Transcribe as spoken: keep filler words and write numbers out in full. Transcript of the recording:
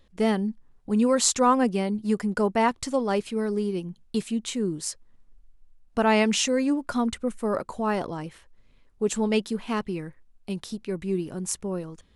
Then, when you are strong again, you can go back to the life you are leading, if you choose. But I am sure you will come to prefer a quiet life, which will make you happier and keep your beauty unspoiled.